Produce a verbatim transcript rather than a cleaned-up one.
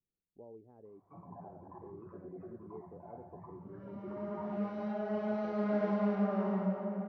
while we had a mediocre article